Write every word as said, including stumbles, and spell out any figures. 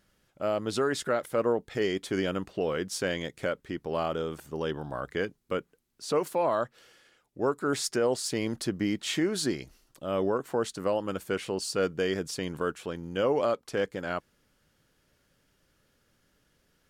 Uh, Missouri scrapped federal pay to the unemployed, saying it kept people out of the labor market. But so far, workers still seem to be choosy. Uh, workforce development officials said they had seen virtually no uptick in applications.